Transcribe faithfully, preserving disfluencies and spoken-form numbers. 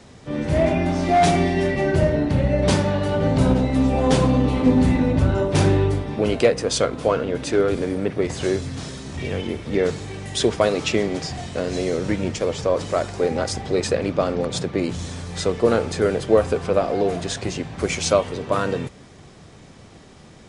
When you get to a certain point on your tour, maybe midway through, you know, you, you're so finely tuned and you're reading each other's thoughts practically, and that's the place that any band wants to be. So going out on tour, and it's worth it for that alone, just because you push yourself as a band. And